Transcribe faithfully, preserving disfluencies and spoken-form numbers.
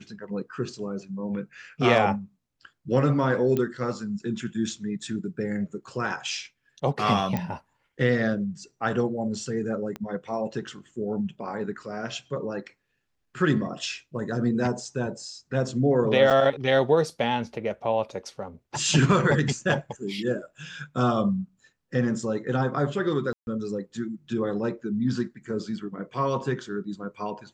kind of like crystallizing moment. Yeah. Um, one of my older cousins introduced me to the band The Clash. Okay. Um, yeah. And I don't want to say that like my politics were formed by The Clash, but like pretty much. Like, I mean, that's that's that's more or less. There are there are worse bands to get politics from. Sure, exactly. Yeah. Um, and it's like, and I've I've struggled with that sometimes. Is like, do do I like the music because these were my politics, or are these my politics